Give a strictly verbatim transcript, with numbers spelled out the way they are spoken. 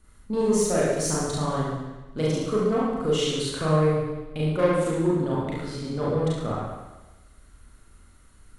Neither spoke for some time. Letty could not because she was crying, and Godfrey would not because he did not want to cry.